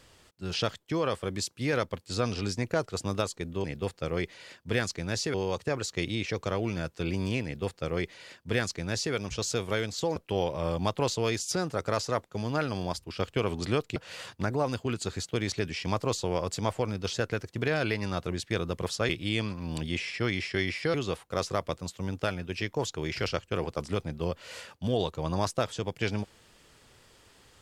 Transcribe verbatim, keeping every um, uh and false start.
шахтеров, Робеспьера, партизан Железняка от Краснодарской до, до второй Брянской на север, до Октябрьской и еще караульной от Линейной до второй Брянской. На северном шоссе в районе Солнца, то э, Матросова из центра, Красраб к Коммунальному мосту, Шахтеров к Взлетке. На главных улицах истории следующие. Матросова от Семафорной до шестьдесят лет октября, Ленина от Робеспьера до Профсоюза и еще, еще, еще. Юзов, Красраб от Инструментальной до Чайковского, еще Шахтеров вот от Взлетной до Молокова. На мостах все по-прежнему...